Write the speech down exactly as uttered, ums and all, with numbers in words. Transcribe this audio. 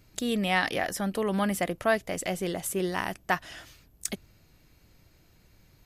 kiinni ja, ja se on tullut monissa eri projekteissa esille sillä, että